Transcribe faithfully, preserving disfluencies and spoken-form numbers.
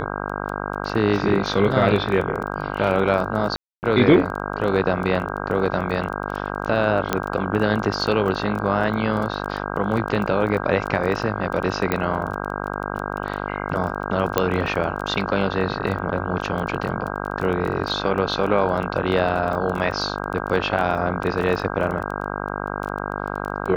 Sí, sí. sí solo no, caballo sería peor. Claro, claro. No, sí, creo ¿Y que, tú? Creo que también, creo que también. Estar completamente solo por cinco años, por muy tentador que parezca a veces, me parece que no... No, no lo podría llevar. Cinco años es, es, es mucho, mucho tiempo. Creo que solo, solo aguantaría un mes. Después ya empezaría a desesperarme.